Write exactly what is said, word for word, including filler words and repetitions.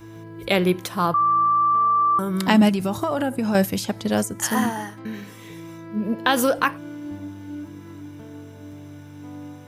erlebt habe. Ähm, Einmal die Woche oder wie häufig habt ihr da Sitzungen? Äh, also ak-